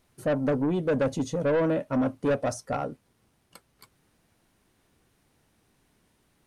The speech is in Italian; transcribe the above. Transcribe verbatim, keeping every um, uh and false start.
Far da guida da Cicerone a Mattia Pascal.